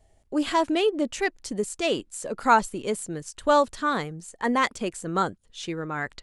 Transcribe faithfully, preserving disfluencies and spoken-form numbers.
We have made the trip to the States across the isthmus twelve times, and that takes a month, she remarked.